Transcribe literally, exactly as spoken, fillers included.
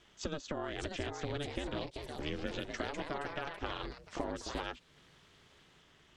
To the story and a chance to win a Kindle, you visit travelguard dot com forward slash